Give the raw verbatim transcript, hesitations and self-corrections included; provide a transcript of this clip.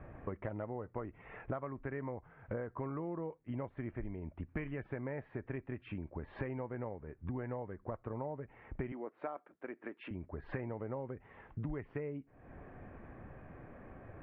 il Cannavò, e poi la valuteremo eh, con loro. I nostri riferimenti per gli sms tre tre cinque sei nove nove due nove quattro nove, per i WhatsApp tre tre cinque sei nove nove due sei